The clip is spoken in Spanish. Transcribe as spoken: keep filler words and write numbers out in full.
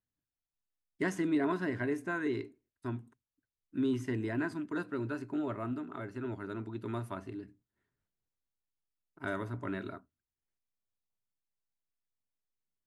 Ya sé, mira, vamos a dejar esta de... Son misceláneas, son puras preguntas así como random, a ver si a lo mejor están un poquito más fáciles. A ver, vamos a ponerla.